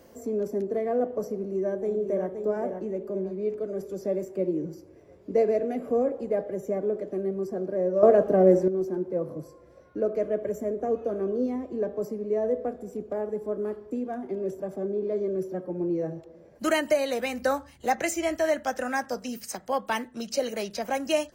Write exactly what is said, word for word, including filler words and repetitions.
si nos entrega la posibilidad de interactuar y de convivir con nuestros seres queridos, de ver mejor y de apreciar lo que tenemos alrededor a través de unos anteojos, lo que representa autonomía y la posibilidad de participar de forma activa en nuestra familia y en nuestra comunidad. Durante el evento, la presidenta del patronato D I F Zapopan, Michelle Grey Chafranje,